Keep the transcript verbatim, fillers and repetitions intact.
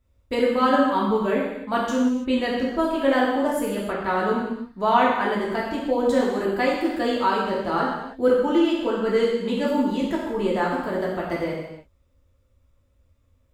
பெரும்பாலும் அம்புகள் மற்றும் பின்னர் துப்பாக்கிகளால் கூட செய்யப்பட்டாலும், வாள் அல்லது கத்தி போன்ற ஒரு கைக்கு-கை ஆயுதத்தால் ஒரு புலியைக் கொல்வது மிகவும் ஈர்க்கக்கூடியதாக கருதப்பட்டது.